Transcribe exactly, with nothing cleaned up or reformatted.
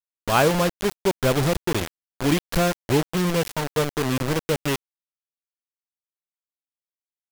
biomicroscope ব্যবহার করে পরীক্ষা রোগ নির্ণয় সংক্রান্ত নির্ভরতাকে